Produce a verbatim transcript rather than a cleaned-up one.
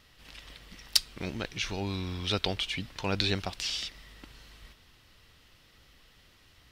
Bon, bah, je vous attends tout de suite pour la deuxième partie.